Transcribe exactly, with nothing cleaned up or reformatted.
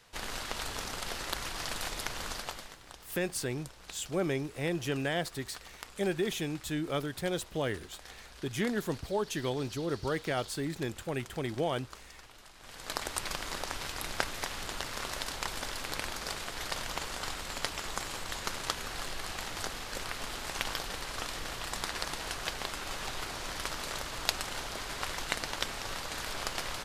fencing, swimming, and gymnastics, in addition to other tennis players. The junior from Portugal enjoyed a breakout season in twenty twenty-one.